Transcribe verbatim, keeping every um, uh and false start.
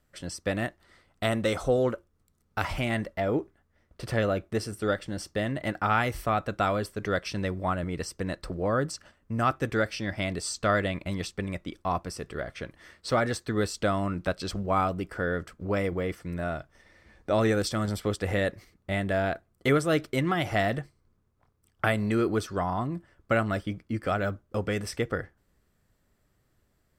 to spin it, and they hold a hand out to tell you, like, this is the direction to spin, and I thought that that was the direction they wanted me to spin it towards, not the direction your hand is starting, and you're spinning it the opposite direction. So I just threw a stone that just wildly curved way away from the, the all the other stones I'm supposed to hit, and uh, it was like, in my head, I knew it was wrong, but I'm like, you, you gotta obey the skipper.